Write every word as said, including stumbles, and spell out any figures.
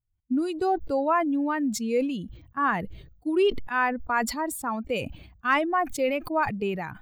ᱱᱩᱭ ᱫᱚ ᱛᱚᱣᱟ ᱧᱩᱣᱟᱱ ᱡᱤᱭᱟᱹᱞᱤ ᱟᱨ ᱠᱩᱲᱤᱫ ᱟᱨ ᱯᱟᱡᱷᱟᱲ ᱥᱟᱶᱛᱮ ᱟᱭᱢᱟ ᱪᱮᱬᱮ ᱠᱚᱣᱟᱜ ᱰᱮᱨᱟ ᱾